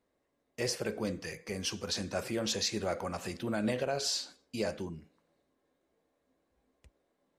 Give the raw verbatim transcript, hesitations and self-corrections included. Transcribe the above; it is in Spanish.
Es frecuente que en su presentación se sirva con aceituna negras y atún.